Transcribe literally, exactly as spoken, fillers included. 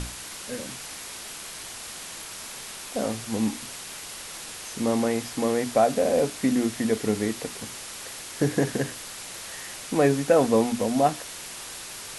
É. Não, mam- se mamãe, se mamãe paga, o filho, o filho aproveita, pô. Mas então, vamos, vamos marcar.